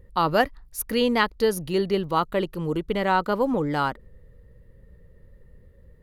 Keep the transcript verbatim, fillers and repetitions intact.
அவர் screen actors கில்டில் வாக்களிக்கும் உறுப்பினராகவும் உள்ளார்.